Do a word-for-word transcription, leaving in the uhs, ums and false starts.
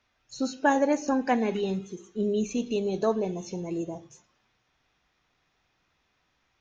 Sus padres son canadienses y Missy tiene doble nacionalidad.